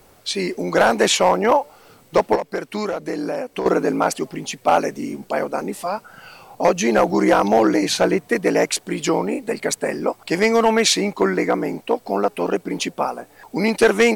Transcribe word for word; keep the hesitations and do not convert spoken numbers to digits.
Sì, un grande sogno. Dopo l'apertura della torre del mastio principale di un paio d'anni fa, oggi inauguriamo le salette delle ex prigioni del castello che vengono messe in collegamento con la torre principale. Un intervento